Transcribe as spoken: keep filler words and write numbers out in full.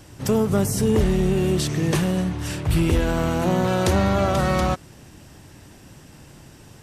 तो बस इश्क है किया।